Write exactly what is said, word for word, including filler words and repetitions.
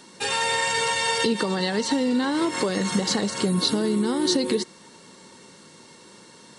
Y como ya habéis adivinado, pues ya sabéis quién soy, ¿no? Soy Cristina.